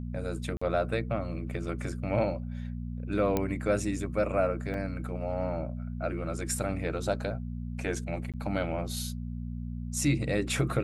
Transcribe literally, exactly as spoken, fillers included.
O sea, es chocolate con queso, que es como lo único así súper raro que ven como algunos extranjeros acá, que es como que comemos, sí, el chocolate.